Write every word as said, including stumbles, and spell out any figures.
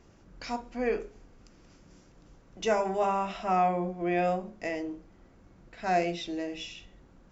Kapil Jawaharlal and Kailash